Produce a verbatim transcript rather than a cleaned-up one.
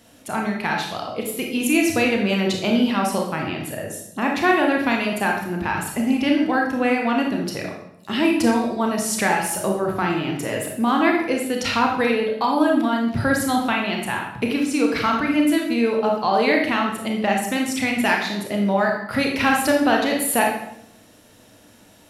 on your cash flow. It's the easiest way to manage any household finances. I've tried other finance apps in the past, and they didn't work the way I wanted them to. I don't want to stress over finances. Monarch is the top-rated all-in-one personal finance app. It gives you a comprehensive view of all your accounts, investments, transactions, and more. Create custom budgets set